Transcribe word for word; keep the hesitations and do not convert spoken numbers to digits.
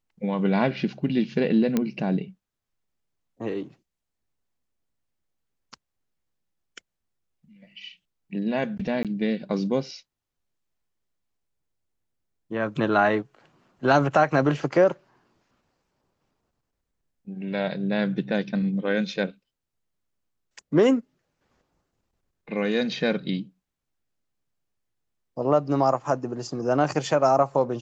وما بيلعبش في كل الفرق اللي انا قلت عليه. هي. ماشي. اللاعب بتاعك ده أصبص. يا ابن اللعيب، اللاعب بتاعك نبيل فقير. لا، اللاعب بتاعي كان ريان شرقي. مين؟ ريان شرقي. والله ابني ما اعرف حد بالاسم ده، انا اخر شارع اعرفه هو بن